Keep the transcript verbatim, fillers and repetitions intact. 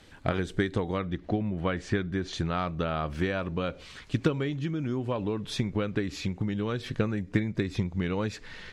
a respeito agora de como vai ser destinada a verba, que também diminuiu o valor dos cinquenta e cinco milhões, ficando em trinta e cinco milhões,